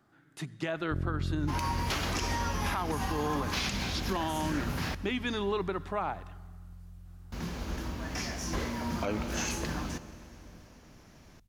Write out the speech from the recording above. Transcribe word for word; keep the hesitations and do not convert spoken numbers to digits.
together person, powerful and strong, and maybe even a little bit of pride. I,